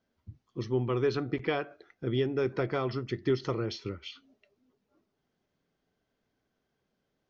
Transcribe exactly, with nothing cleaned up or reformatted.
Els bombarders en picat havien d'atacar els objectius terrestres.